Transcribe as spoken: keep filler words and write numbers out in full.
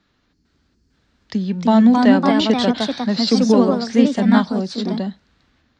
ты ебанутая вообще-то на всю голову, слейся нахуй отсюда.